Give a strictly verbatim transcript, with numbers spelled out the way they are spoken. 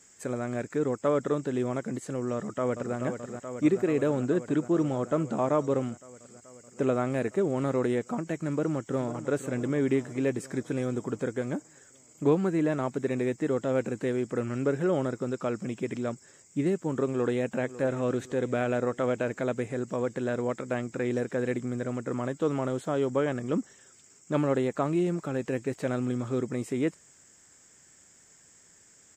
தாங்க இருக்குது. ரொட்டாவேட்டரும் தெளிவான கண்டிஷனில் உள்ள ரொட்டாவேட்டர் தாங்க. இருக்கிற இடம் வந்து திருப்பூர் மாவட்டம் தாராபுரம் தாங்க இருக்குது. ஓனருடைய கான்டாக்ட் நம்பர் மற்றும் அட்ரஸ் ரெண்டுமே வீடியோக்கு கீழே டிஸ்கிரிப்ஷன்லேயும் வந்து கொடுத்துருக்கேங்க. கோமதியில் நாற்பத்தி ரெண்டு கத்தி ரொட்டாவேட்டர் தேவைப்படும் நண்பர்கள் ஓனருக்கு வந்து கால் பண்ணி கேட்டுக்கலாம். இதே போன்ற உங்களுடைய tractor, harvester, baler, rotavator, கலப்பைகள், power tiller, water tank, trailer, கதிரடி மிந்திரம் மற்றும் அனைத்து விதமான விவசாய உபகரணங்களும் நம்மளுடைய காங்கேயம் காலை டிராக்டர்ஸ் சேனல் மூலியமாக விற்பனை செய்ய